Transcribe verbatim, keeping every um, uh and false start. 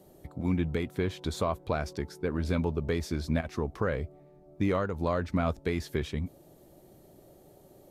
wounded baitfish to soft plastics that resemble the bass's natural prey, the art of largemouth bass fishing,